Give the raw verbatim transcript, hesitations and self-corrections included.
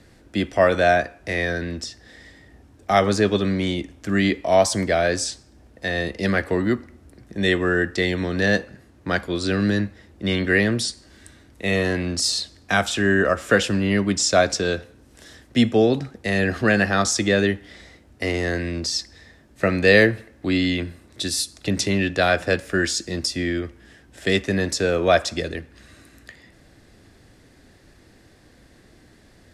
be a part of that. And I was able to meet three awesome guys uh, in my core group, and they were Daniel Monette, Michael Zimmerman, and Ian Grahams. And after our freshman year, we decided to be bold and rent a house together. And from there, we just continued to dive headfirst into faith and into life together.